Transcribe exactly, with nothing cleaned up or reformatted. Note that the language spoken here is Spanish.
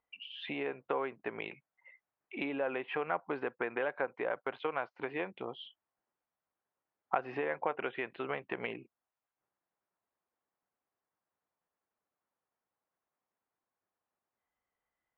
ciento veinte mil. Y la lechona, pues depende de la cantidad de personas, trescientos. Así serían cuatrocientos veinte mil.